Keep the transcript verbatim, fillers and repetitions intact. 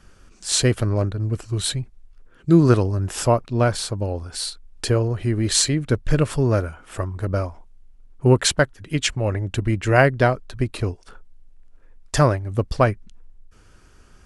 safe in London with Lucy, knew little and thought less of all this, till he received a pitiful letter from Gabelle, who expected each morning to be dragged out to be killed, telling of the plight